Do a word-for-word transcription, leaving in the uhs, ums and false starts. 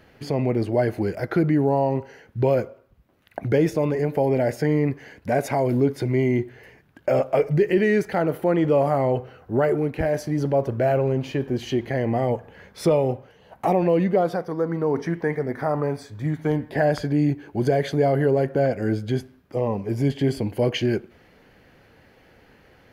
something with his wife with. I could be wrong, but based on the info that I seen, that's how it looked to me. Uh, it is kind of funny though how right when Cassidy's about to battle and shit, this shit came out. So I don't know. You guys have to let me know what you think in the comments. Do you think Cassidy was actually out here like that, or is just um is this just some fuck shit?